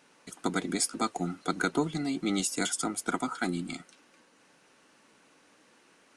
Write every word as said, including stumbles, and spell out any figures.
Проект по борьбе с табаком, подготовленный Министерством здравоохранения.